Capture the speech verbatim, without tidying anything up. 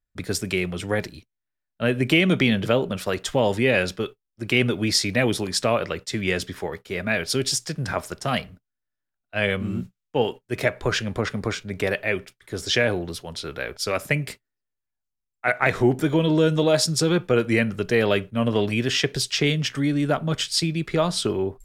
because the game was ready. And like, the game had been in development for like twelve years, but the game that we see now was only started like two years before it came out, so it just didn't have the time. Um, mm. But they kept pushing and pushing and pushing to get it out because the shareholders wanted it out. So I think, I, I hope they're going to learn the lessons of it, but at the end of the day, like none of the leadership has changed really that much at C D P R, so